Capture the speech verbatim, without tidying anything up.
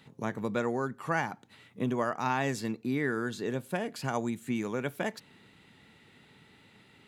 lack of a better word, crap, into our eyes and ears, it affects how we feel. It affects